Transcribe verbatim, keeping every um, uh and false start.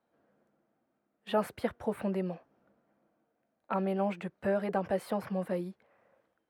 J'inspire profondément. Un mélange de peur et d'impatience m'envahit.